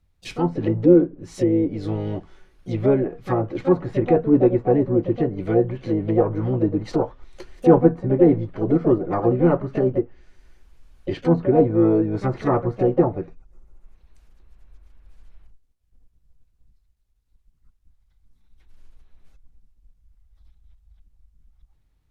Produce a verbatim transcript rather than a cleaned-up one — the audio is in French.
Je pense que les deux, c'est, ils ont, ils veulent, enfin, je pense que c'est le cas de tous les Dagestanais et tous les Tchétchènes, ils veulent être juste les meilleurs du monde et de l'histoire. Et en fait, ces mecs-là, ils vivent pour deux choses, la religion et la postérité. Et je pense que là, il veut, il veut s'inscrire dans la postérité, en fait.